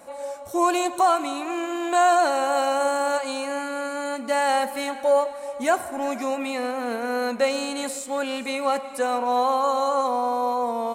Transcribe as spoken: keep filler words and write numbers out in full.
خلق من ماء دافق يخرج من بين الصلب والترائب